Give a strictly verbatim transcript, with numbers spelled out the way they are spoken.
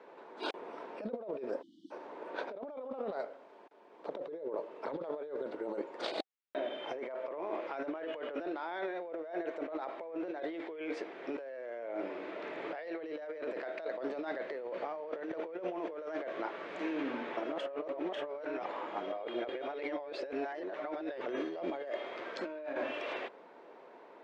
என்ன படம் அப்படின்னு ரமணா ரமணா பார்த்தா பெரிய படம் ரமணா மாதிரியே உட்காந்துருக்கிற மாதிரி. அதுக்கப்புறம் அந்த மாதிரி போயிட்டு வந்தேன். நான் ஒரு வேன் எடுத்தேன். அப்போ வந்து நிறைய கோயில் இந்த வயல்வெளியிலாவே இருந்த கட்டலை கொஞ்சம் தான் கட்டி ஒரு ரெண்டு கோயிலும் மூணு கோயில தான் கட்டினான். ரொம்ப சொல்ல ரொம்ப சொல்லுவேன். அங்கே அவங்க அப்படியே மலைங்க சேர்ந்தாய் எல்லாம் மழை